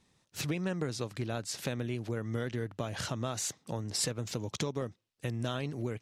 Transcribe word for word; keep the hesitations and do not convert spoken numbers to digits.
Three members of Gilad's family were murdered by Hamas on seventh of October, and nine were